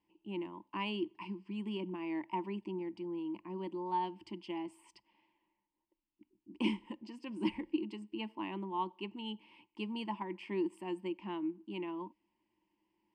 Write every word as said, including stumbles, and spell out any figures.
you know, I, I really admire everything you're doing. I would love to just, just observe you, just be a fly on the wall. Give me, give me the hard truths as they come, you know.